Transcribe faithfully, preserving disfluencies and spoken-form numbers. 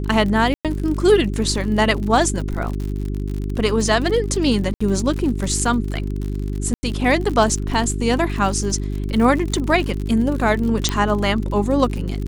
I had not even concluded for certain that it was the pearl, but it was evident to me that he was looking for something, since he carried the bust past the other houses in order to break it in the garden which had a lamp overlooking it.